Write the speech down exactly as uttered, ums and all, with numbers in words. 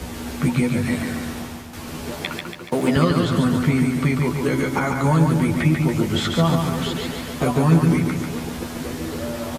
be given here. But we know there's going to be people, there are going to be people that are scoffers. There are going to be people